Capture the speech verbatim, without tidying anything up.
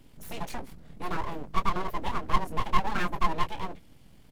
see the truth, you know, and at that moment for them, that was, they realized that they were naked, and